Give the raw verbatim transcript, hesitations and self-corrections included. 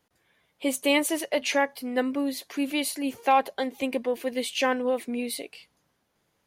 His dances attract numbers previously thought unthinkable for this genre of music.